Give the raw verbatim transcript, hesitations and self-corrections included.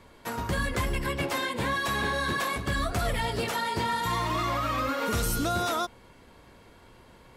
Krishna